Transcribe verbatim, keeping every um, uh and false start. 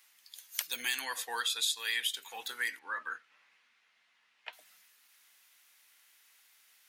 The men were forced as slaves to cultivate rubber.